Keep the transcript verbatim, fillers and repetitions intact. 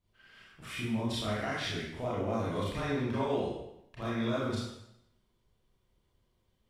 a few months back, actually, quite a while ago. I was playing in goal, playing elevens.